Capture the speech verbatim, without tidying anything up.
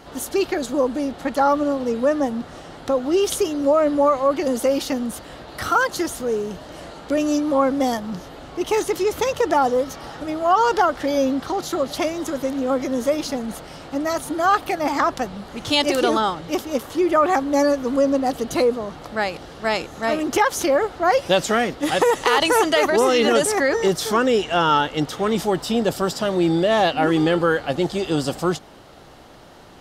The speakers will be predominantly women, but we see more and more organizations consciously bringing more men. Because if you think about it, I mean, we're all about creating cultural change within the organizations, and that's not going to happen. We can't do it you, alone. If, if you don't have men and the women at the table. Right, right, right. I mean, Jeff's here, right? That's right. Adding some diversity well, you know, to this group. It's funny, uh, in twenty fourteen, the first time we met, I remember, I think you, it was the first